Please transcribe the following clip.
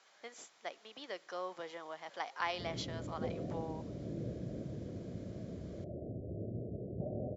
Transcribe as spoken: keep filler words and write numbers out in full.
then like maybe the girl version will have like eyelashes or like bow.